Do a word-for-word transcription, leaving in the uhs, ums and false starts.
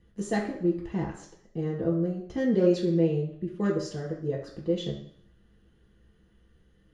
The second week passed, and only ten days remained before the start of the expedition.